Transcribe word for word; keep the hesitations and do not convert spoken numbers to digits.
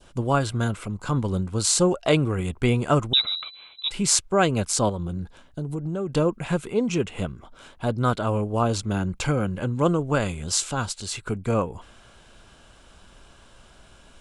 The wise man from Cumberland was so angry at being outwitted, he sprang at Solomon, and would no doubt have injured him, had not our wise man turned and run away as fast as he could go.